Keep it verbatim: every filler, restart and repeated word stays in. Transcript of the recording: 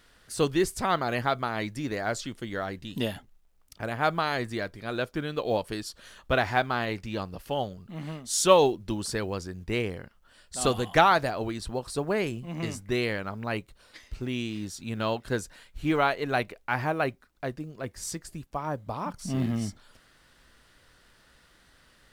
So this time I didn't have my I D. They asked you for your I D. Yeah. I didn't have my I D. I think I left it in the office, but I had my I D on the phone. Mm-hmm. So Dulce wasn't there. So oh. the guy that always walks away mm-hmm. is there. And I'm like, please, you know, because here I, like, I had like, I think like sixty-five boxes. Mm-hmm.